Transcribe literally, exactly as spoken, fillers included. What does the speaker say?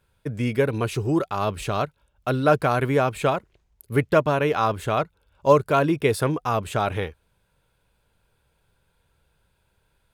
دیگر مشہور آبشار الّکاروی آبشار، وٹّاپارائی آبشار اور کالیکیسم آبشار ہیں۔